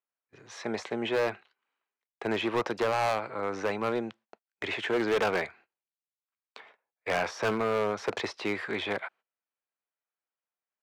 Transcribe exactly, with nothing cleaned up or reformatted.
si myslím, že ten život dělá zajímavým, když je člověk zvědavý. Já jsem se přistihl, že